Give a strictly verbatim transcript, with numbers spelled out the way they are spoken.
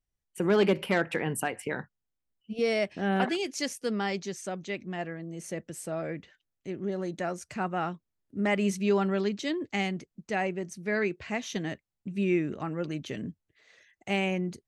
It's a really good character insights here. Yeah, uh, I think it's just the major subject matter in this episode. It really does cover Maddie's view on religion and David's very passionate view on religion. And